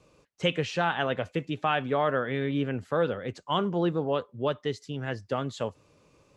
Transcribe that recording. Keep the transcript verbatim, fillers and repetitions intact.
take a shot at like a fifty-five yarder or even further. It's unbelievable what, what this team has done so far.